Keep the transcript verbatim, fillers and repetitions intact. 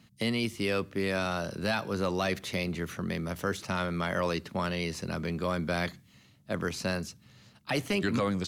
in Ethiopia, that was a life changer for me. My first time in my early twenties, and I've been going back ever since. I think you're going the